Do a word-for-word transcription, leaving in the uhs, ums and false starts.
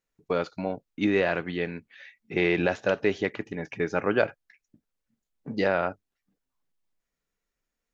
puedas como idear bien eh, la estrategia que tienes que desarrollar. Ya,